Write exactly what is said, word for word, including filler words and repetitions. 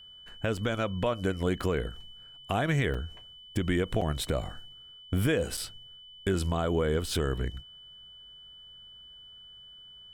has been abundantly clear. I'm here to be a porn star. This is my way of serving.